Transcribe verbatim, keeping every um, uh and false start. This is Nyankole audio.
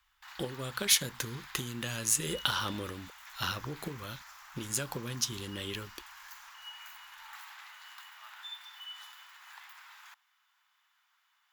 Orwakashatu tindaaze aha murimo ahabw'okuba ninza kuba ngiire Nairobi.